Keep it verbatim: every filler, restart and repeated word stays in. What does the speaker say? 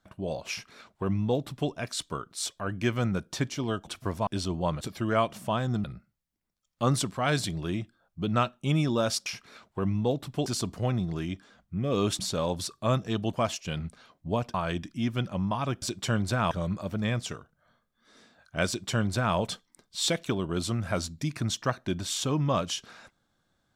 Walsh, where multiple experts are given the titular to provide is a woman. So throughout Find the Men. Unsurprisingly, but not any less, where multiple disappointingly, most themselves unable to question what I'd even a modicum, as it turns out, come of an answer. As it turns out, secularism has deconstructed so much